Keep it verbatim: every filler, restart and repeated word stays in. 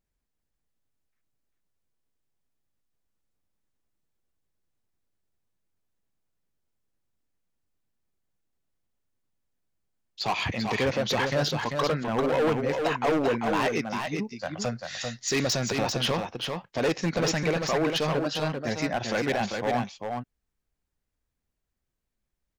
صح، انت كده فاهم صح. في ناس مفكره ان هو اول ما يفتح اول ما العائد يجيله مثلا زي مثلا انت فتحت شهر فلقيت انت مثلا جالك في اول شهر مثلا ثلاثين ألف أربعين ألف،